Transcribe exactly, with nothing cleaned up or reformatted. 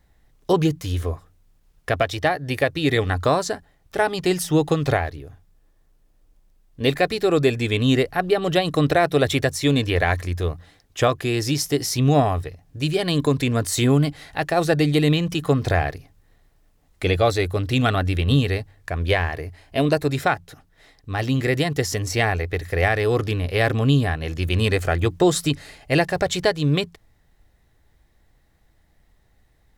Obiettivo: capacità di capire una cosa tramite il suo contrario. Nel capitolo del divenire abbiamo già incontrato la citazione di Eraclito: ciò che esiste si muove, diviene in continuazione a causa degli elementi contrari. Che le cose continuano a divenire, cambiare, è un dato di fatto, ma l'ingrediente essenziale per creare ordine e armonia nel divenire fra gli opposti è la capacità di mettere